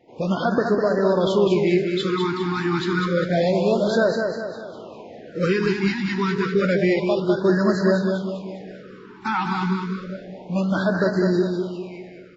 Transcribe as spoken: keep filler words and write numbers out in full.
فمحبة الله ورسوله صلوات الله وسلامه عليه هو الأساس، وهي التي يجب أن تكون في قلب كل مسلم أعظم من محبة